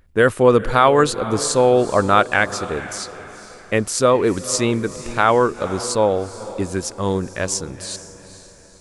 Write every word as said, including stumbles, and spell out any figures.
Therefore, the powers of the soul are not accidents. And so it would seem that the power of the soul is its own essence.